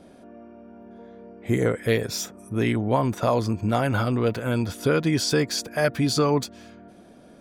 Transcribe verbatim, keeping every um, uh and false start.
Here is the one thousand nine hundred thirty-sixth episode